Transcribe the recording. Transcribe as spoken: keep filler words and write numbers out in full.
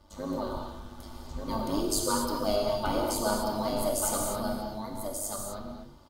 turmoil. Now being swept away by a flood once as someone, once as someone